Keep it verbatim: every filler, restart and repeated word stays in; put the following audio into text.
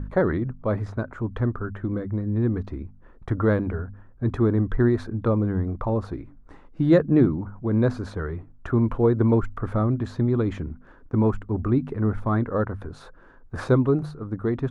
carried by his natural temper to magnanimity, to grandeur, and to an imperious and domineering policy. He yet knew, when necessary, to employ the most profound dissimulation, the most oblique and refined artifice, the semblance of the greatest